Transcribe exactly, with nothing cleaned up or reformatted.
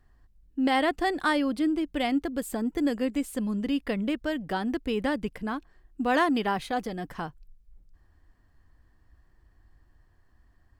Marathon आयोजन दे परैंत्त बसंत नगर दे समुंदरी कंढे पर गंद पेदा दिक्खना बड़ा निराशाजनक हा।